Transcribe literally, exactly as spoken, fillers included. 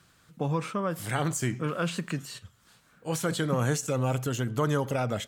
pohoršovať? V rámci... Ešte keď... osvedčeného hesla, Marto, že kto neokráda